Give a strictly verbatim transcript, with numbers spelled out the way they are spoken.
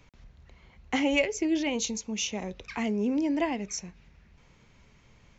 а я всех женщин смущают они мне нравятся